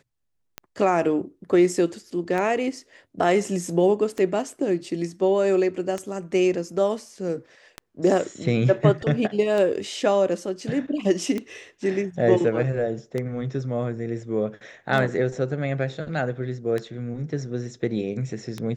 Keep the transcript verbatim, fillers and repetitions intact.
Claro, conheci outros lugares, mas Lisboa eu gostei bastante. Lisboa eu lembro das ladeiras, nossa, minha, Sim, minha panturrilha chora só de lembrar de, de é, isso é Lisboa. verdade. Tem muitos morros em Lisboa. Ah, mas eu sou também apaixonado por Lisboa. Tive muitas boas experiências, fiz